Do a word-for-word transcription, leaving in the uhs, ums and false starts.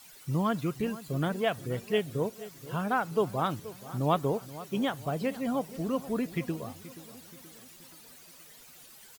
ᱱᱚᱣᱟ ᱡᱚᱴᱤᱞ ᱥᱳᱱᱟ ᱨᱮᱭᱟᱜ ᱵᱨᱮᱥᱞᱮᱴ ᱫᱚ ᱦᱟᱲᱟᱜ ᱫᱚ ᱵᱟᱝ, ᱱᱚᱣᱟ ᱫᱚ ᱤᱧᱟᱹᱜ ᱵᱟᱡᱮᱴ ᱨᱮᱦᱚᱸ ᱯᱩᱨᱟᱹᱯᱩᱨᱤ ᱯᱷᱤᱴᱩᱜᱼᱟ ᱾